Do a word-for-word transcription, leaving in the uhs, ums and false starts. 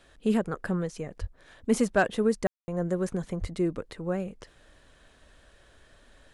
He had not come as yet. Missus Boucher was dying, and there was nothing to do but to wait.